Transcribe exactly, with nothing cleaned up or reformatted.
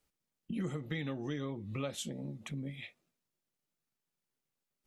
You have been a real blessing to me.